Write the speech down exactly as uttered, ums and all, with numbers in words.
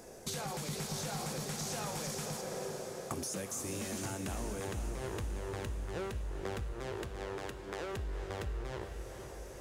Show it, show it, show it. I'm sexy and I know it.